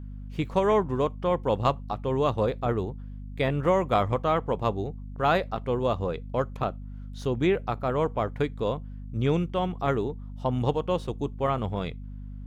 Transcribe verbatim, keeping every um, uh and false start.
শিখৰৰ দূৰত্বৰ প্ৰভাৱ আঁতৰোৱা হয় আৰু কেন্দ্ৰৰ গাঢ়তাৰ প্ৰভাৱো প্ৰায় আঁতৰোৱা হয়, অৰ্থাৎ ছবিৰ আকাৰৰ পাৰ্থক্য নূন্যতম আৰু সম্ভৱতঃ চকুত পৰা নহয়।